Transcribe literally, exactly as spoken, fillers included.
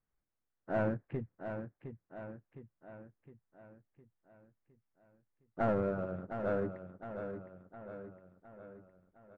ờ khi ờ khi ờ khi ờ khi ờ khi ờ khi ờ khi ờ ờ ờ ờ ờ ờ